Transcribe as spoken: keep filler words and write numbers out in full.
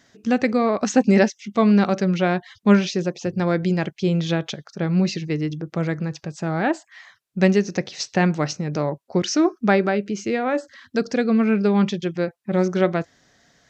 Dlatego ostatni raz przypomnę o tym, że możesz się zapisać na webinar pięć rzeczy, które musisz wiedzieć, by pożegnać P C O S. Będzie to taki wstęp właśnie do kursu Bye Bye P C O S, do którego możesz dołączyć, żeby rozgrzebać